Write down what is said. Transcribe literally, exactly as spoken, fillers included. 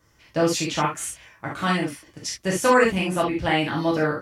those three tracks are kind of the, the sort of things I'll be playing on Mother